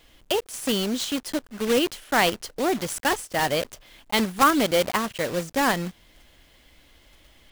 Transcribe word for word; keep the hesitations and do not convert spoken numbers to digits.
It seems she took great fright or disgust at it, and vomited after it was done.